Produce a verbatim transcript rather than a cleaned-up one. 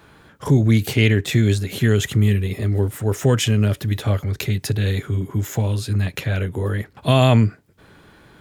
who we cater to is the Heroes community, and we're we're fortunate enough to be talking with Kate today, who who falls in that category. Um,